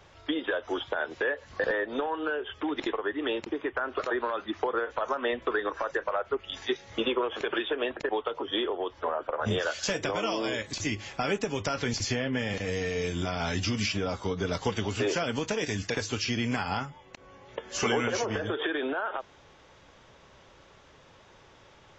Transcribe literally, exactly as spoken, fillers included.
spinge al pulsante, eh, non studi i provvedimenti che tanto arrivano al di fuori del Parlamento, vengono fatti a Palazzo Chigi, gli dicono semplicemente vota così o vota in un'altra maniera. Senta, non... però eh, sì, avete votato insieme eh, la, i giudici della, della Corte Costituzionale, sì. Voterete il testo Cirinnà? Voteremo il testo Cirinnà